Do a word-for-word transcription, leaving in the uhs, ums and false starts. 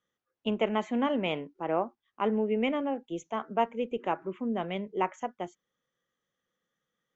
Internacionalment, però, el moviment anarquista va criticar profundament l'acceptació de la idea.